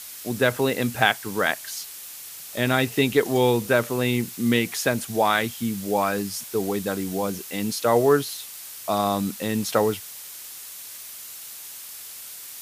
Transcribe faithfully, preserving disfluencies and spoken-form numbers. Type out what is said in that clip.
will definitely impact Rex. And I think it will definitely make sense why he was the way that he was in Star Wars. Um, in Star Wars